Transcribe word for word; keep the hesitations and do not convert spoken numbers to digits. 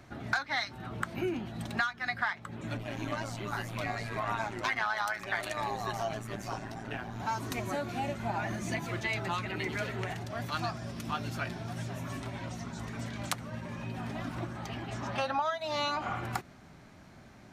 Okay. Not gonna cry. Okay. You are. You are. I know, I always cry. It's okay to cry. The second Dave is gonna be really wet. On the, on the side. Good morning.